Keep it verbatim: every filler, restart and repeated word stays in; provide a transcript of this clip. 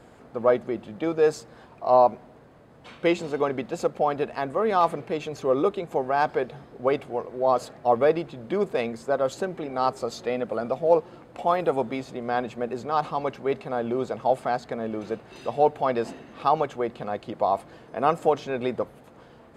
the right way to do this. Um, patients are going to be disappointed, and very often patients who are looking for rapid weight loss are ready to do things that are simply not sustainable. And the whole point of obesity management is not how much weight can I lose and how fast can I lose it. The whole point is how much weight can I keep off. And unfortunately, the